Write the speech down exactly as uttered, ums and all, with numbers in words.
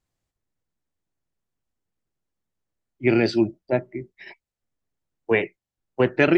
Y resulta que fue, fue terrible.